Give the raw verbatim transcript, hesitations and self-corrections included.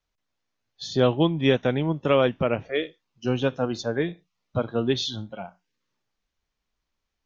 Si algun dia tenim un treball per a fer, jo ja t'avisaré perquè el deixis entrar.